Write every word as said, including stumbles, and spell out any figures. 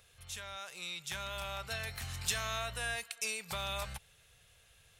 Babcia i dziadek, dziadek i bab.